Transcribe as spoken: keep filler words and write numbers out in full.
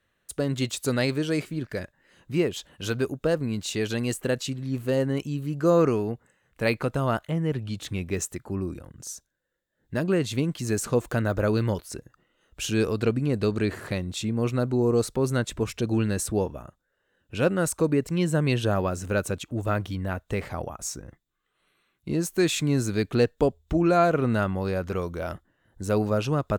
spędzić co najwyżej chwilkę. Wiesz, żeby upewnić się, że nie stracili weny i wigoru, trajkotała energicznie gestykulując. Nagle dźwięki ze schowka nabrały mocy. Przy odrobinie dobrych chęci można było rozpoznać poszczególne słowa. Żadna z kobiet nie zamierzała zwracać uwagi na te hałasy. Jesteś niezwykle popularna, moja droga, zauważyła